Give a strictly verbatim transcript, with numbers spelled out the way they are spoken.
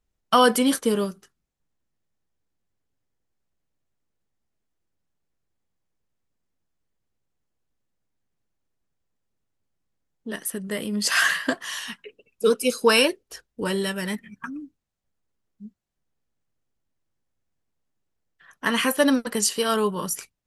اه، اديني اختيارات. لا صدقي مش عارفة. صوتي اخوات ولا بنات عم؟ انا حاسه ان ما كانش فيه قرابه اصلا.